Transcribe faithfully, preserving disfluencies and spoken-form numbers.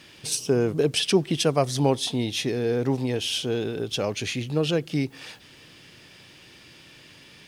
Przyczółki trzeba wzmocnić, również trzeba oczyścić dno rzeki.